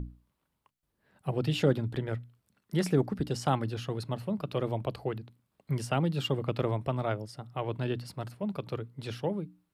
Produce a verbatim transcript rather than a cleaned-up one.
А вот еще один пример. Если вы купите самый дешевый смартфон, который вам подходит, не самый дешевый, который вам понравился, а вот найдете смартфон, который дешевый,